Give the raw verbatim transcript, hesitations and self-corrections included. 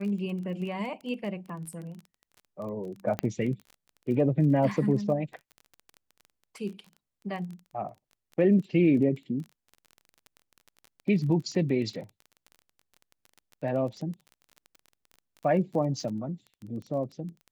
Point gain कर लिया है, ये करेक्ट आंसर है। ओह काफी सही। ठीक है तो फिर मैं आपसे पूछता हूँ एक। ठीक है, डन। हाँ, फिल्म थ्री इडियट की किस बुक से बेस्ड है? पहला ऑप्शन फाइव पॉइंट समवन, दूसरा ऑप्शन